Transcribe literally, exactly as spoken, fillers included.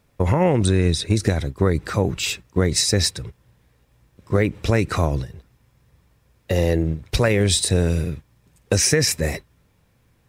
Holmes is, he's got a great coach, great system, great play calling, and players to assist that.